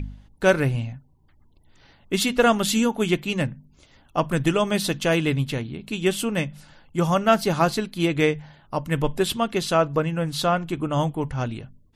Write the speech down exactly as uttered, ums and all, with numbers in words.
کر رہے ہیں۔ اسی طرح مسیحیوں کو یقیناً اپنے دلوں میں سچائی لینی چاہیے کہ یسوع نے یوحنا سے حاصل کیے گئے اپنے بپتسمہ کے ساتھ بنی نوع انسان کے گناہوں کو اٹھا لیا۔